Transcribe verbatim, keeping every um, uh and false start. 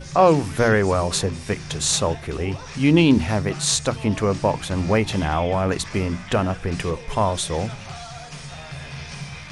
Oh, very well, said Victor sulkily. You needn't have it stuck into a box and wait an hour while it's being done up into a parcel.